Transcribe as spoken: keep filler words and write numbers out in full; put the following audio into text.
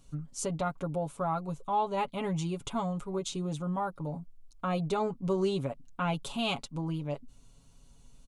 said Doctor Bullfrog with all that energy of tone for which he was remarkable. "I don't believe it. I can't believe it."